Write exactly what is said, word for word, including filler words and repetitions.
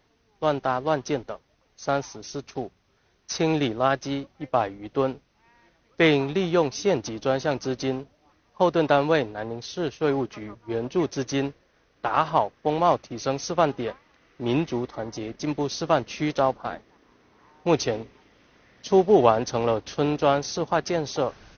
乱搭乱建等三十四处，清理垃圾一百余吨，并利用县级专项资金、后盾单位南宁市税务局援助资金，打好风貌提升示范点、民族团结进步示范区招牌。目前初步完成了村庄市化建设，